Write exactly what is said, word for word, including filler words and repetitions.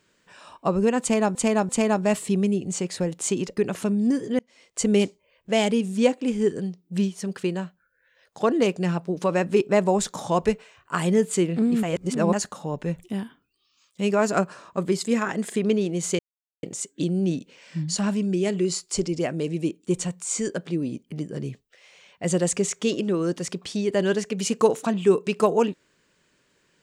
Og begynder at tale om, tale om, tale om, hvad er feminin seksualitet. Begynder at formidle til mænd, hvad er det i virkeligheden, vi som kvinder grundlæggende har brug for. Hvad, hvad er vores kroppe egnet til? Mm. I vores kroppe. Ja. Ikke også? Og, og hvis vi har en feminin essens indeni, mm. så har vi mere lyst til det der med, at vi vil, det tager tid at blive liderlig. Altså, der skal ske noget, der skal pige, der er noget, der skal, vi skal gå fra, vi går